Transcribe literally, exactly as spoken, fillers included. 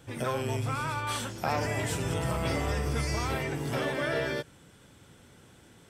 Hey, I want you.